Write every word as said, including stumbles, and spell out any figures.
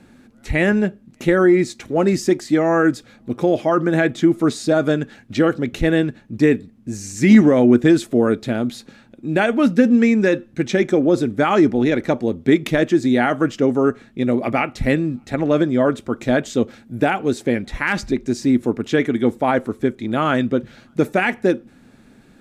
ten carries, twenty-six yards. Mecole Hardman had two for seven. Jerick McKinnon did zero with his four attempts. That was didn't mean that Pacheco wasn't valuable. He had a couple of big catches. He averaged over, you know, about ten, eleven yards per catch. So that was fantastic to see for Pacheco to go five for fifty-nine. But the fact that